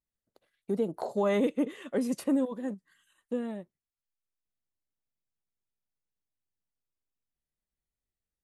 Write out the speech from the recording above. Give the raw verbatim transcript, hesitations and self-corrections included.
有点亏，而且真的我感对